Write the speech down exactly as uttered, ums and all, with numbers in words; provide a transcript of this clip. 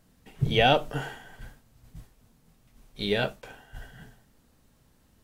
Yep. Yep.